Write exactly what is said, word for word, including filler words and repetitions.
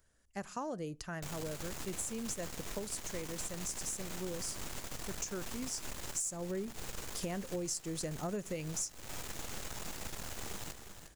At holiday time, however, it seems that the post trader sends to Saint Louis for turkeys, celery, canned oysters, and other things.